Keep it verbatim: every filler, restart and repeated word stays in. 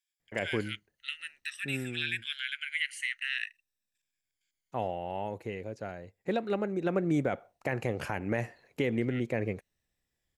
กับคุณเออครับแล้วมันแต่ข้ออืมดีคือเวลาเล่นออนไลน์แล้วมันก็ยังเซฟได้อ๋อโอเคเข้าใจเฮ้ยแล้วแล้วมันมีแล้วมันมีแบบการแข่งขันไหมเกมนี้มันมีการแข่งขัน